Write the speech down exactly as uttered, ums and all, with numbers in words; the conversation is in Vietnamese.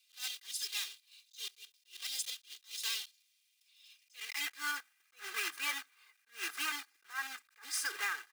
Ban cán sự Đảng, Chủ tịch Ủy ban nhân dân tỉnh An Giang. Trần Anh Thơ, tỉnh ủy viên, ủy viên Ban cán sự Đảng,